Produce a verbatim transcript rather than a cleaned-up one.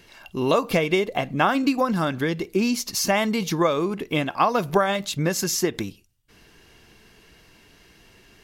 located at ninety-one hundred East Sandage Road in Olive Branch, Mississippi.